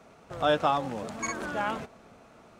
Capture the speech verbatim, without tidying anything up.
اه يا تعمر.